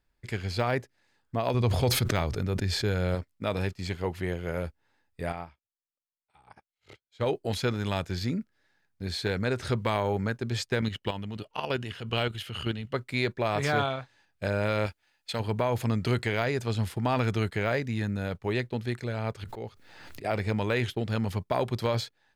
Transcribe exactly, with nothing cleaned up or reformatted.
Lekker gezaaid, maar altijd op God vertrouwd. En dat is, uh, nou, dat heeft hij zich ook weer, uh, ja, zo ontzettend in laten zien. Dus uh, met het gebouw, met de bestemmingsplan, er moeten alle die gebruikersvergunning, parkeerplaatsen. Ja. Uh, zo'n gebouw van een drukkerij. Het was een voormalige drukkerij die een uh, projectontwikkelaar had gekocht. Die eigenlijk helemaal leeg stond, helemaal verpauperd was.